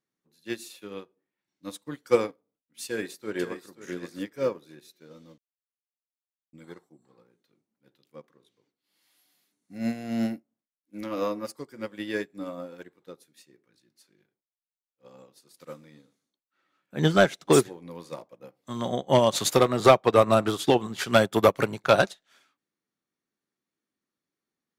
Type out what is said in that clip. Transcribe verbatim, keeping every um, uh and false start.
Вот здесь, э, насколько вся история Вся вокруг история вокруг Железняка, вот здесь э, она наверху была, это- этот вопрос был. М, на- Насколько она влияет на репутацию всей оппозиции э, со стороны Я не знаю, что такое, условного Запада? ну, а, со стороны Запада она, безусловно, начинает туда проникать.